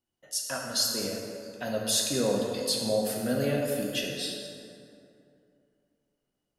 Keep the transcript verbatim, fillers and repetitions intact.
its atmosphere and obscured its more familiar features.